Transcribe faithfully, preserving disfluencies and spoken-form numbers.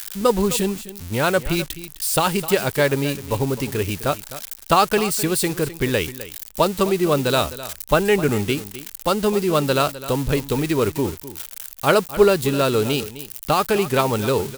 పద్మభూషణ్, జ్ఞానపీఠ్, సాహిత్య అకాడమీ బహుమతి గ్రహీత తాకళి శివశంకర్ పిళ్ళై పంతొమ్మిది వందల పన్నెండు నుండి పంతొమ్మిది వందల తొంభై తొమ్మిది వరకు అళప్పుళ జిల్లాలోని తాకళి గ్రామంలో